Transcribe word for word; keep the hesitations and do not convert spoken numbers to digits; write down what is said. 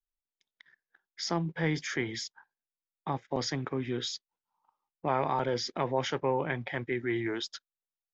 Some pastries are for single use, while others are washable and can be reused.